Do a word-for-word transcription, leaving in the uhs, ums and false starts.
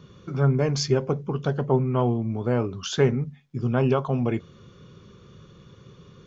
Aquesta tendència pot portar cap a un nou model docent i donar lloc a un veritable